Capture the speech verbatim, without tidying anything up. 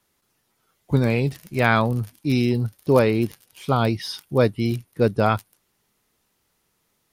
Gwneud iawn un dweud llais wedi gyda.